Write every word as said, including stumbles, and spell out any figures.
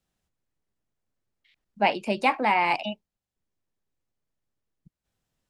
Vậy thì chắc là em